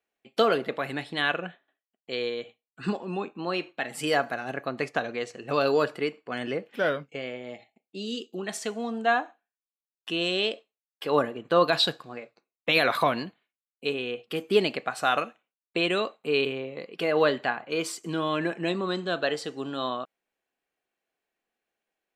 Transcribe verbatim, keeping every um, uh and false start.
todo lo que te puedes imaginar. Eh, muy, muy, muy parecida para dar contexto a lo que es el lobo de Wall Street, ponele. Claro. Eh, y una segunda que, que, bueno, que en todo caso es como que pega el bajón, eh, que tiene que pasar, pero eh, que de vuelta, es no, no, no hay momento, me parece, que uno